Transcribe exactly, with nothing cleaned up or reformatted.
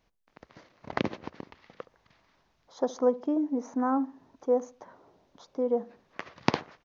шашлыки весна тест четыре